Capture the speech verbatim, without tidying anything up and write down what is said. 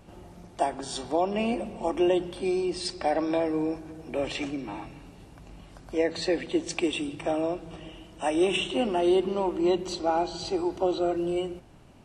Tak zvony odletí z Karmelu do Říma, jak se vždycky říkalo. A ještě na jednu věc vás chci upozornit.